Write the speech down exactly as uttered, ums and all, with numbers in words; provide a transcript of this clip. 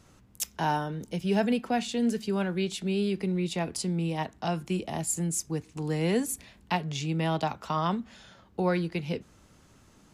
Um, if you have any questions, if you want to reach me, you can reach out to me at of the essence with Liz at gmail dot com, or you can hit